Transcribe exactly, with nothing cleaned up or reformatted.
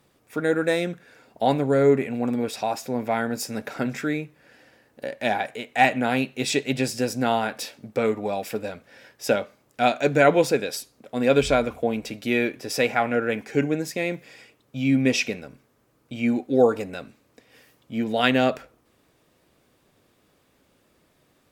for Notre Dame on the road in one of the most hostile environments in the country at, at night. It, should, it just does not bode well for them. So, uh, but I will say this, on the other side of the coin, to give to say how Notre Dame could win this game, you Michigan them. You Oregon them. You line up